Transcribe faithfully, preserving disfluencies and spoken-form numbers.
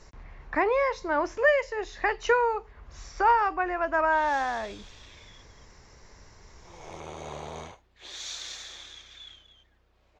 Конечно, услышишь, хочу Соболева давай.